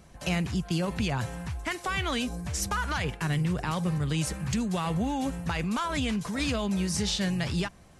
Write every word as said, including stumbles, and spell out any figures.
and Ethiopia. And finally, spotlight on a new album release, Do Wah Woo, by Malian griot musician